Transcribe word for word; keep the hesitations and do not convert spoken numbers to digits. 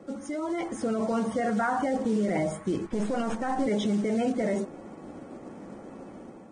In costruzione sono conservati alcuni resti che sono stati recentemente restaurati.